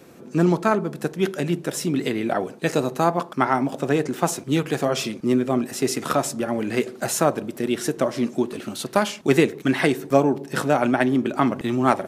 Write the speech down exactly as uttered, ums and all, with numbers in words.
من المطالبة بتطبيق آلية الترسيم الآلي للأعوان لا تتطابق مع مقتضيات الفصل مئة وثلاثة وعشرين من النظام الأساسي الخاص بعون الهيئة الصادر بتاريخ ستة وعشرين أوت ألفين وستة عشر، وذلك من حيث ضرورة إخضاع المعنيين بالأمر للمناظرة